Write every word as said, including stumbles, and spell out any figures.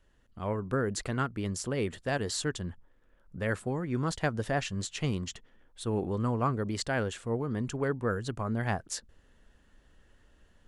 Our birds cannot be enslaved, that is certain. Therefore you must have the fashions changed, so it will no longer be stylish for women to wear birds upon their hats."